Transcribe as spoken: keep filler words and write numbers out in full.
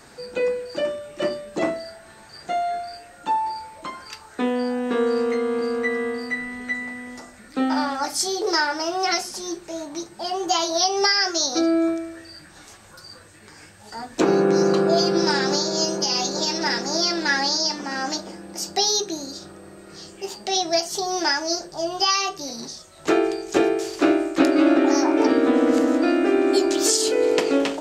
Oh, she's mommy, now she's baby, and they and mommy. A baby and mommy, and daddy and mommy, and mommy and mommy. It's baby. It's baby, she's mommy and daddy.